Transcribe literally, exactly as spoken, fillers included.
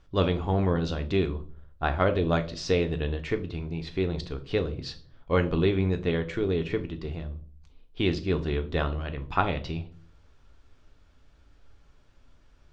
Loving Homer as I do, I hardly like to say that in attributing these feelings to Achilles, or in believing that they are truly attributed to him, he is guilty of downright impiety.